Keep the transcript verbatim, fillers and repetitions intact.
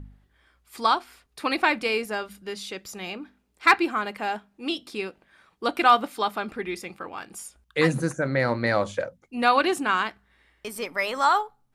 Fluff, twenty-five days of this ship's name. Happy Hanukkah, meet cute. Look at all the fluff I'm producing for once. Is I'm... this a male-male ship? No, it is not. Is it Raylo?